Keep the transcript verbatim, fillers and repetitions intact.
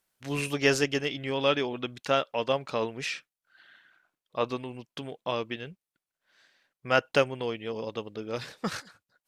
buzlu gezegene iniyorlar ya, orada bir tane adam kalmış. Adını unuttum abinin. Matt Damon oynuyor o adamı da galiba.